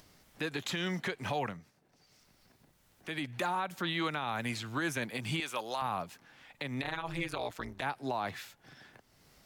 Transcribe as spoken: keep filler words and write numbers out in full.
that the tomb couldn't hold him, that he died for you and I, and he's risen, and he is alive. And now he is offering that life